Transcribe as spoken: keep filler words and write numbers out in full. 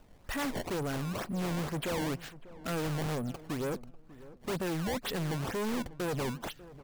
Pascular, meaning the jolly, are in the moon, is it? Whether rich and luxuriant herbage,